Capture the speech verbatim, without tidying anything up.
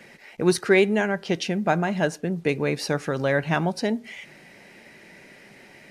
It was created in our kitchen by my husband, big wave surfer Laird Hamilton.